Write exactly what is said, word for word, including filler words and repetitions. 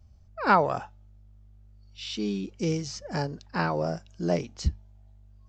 Hour. She is an hour late.